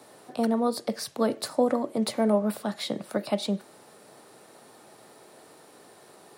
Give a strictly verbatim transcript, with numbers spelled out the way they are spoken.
Animals exploit total internal reflection for catching food.